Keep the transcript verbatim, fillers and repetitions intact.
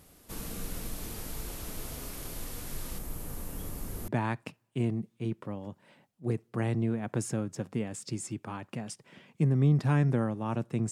Back in April with brand new episodes of the S T C podcast. In the meantime, there are a lot of things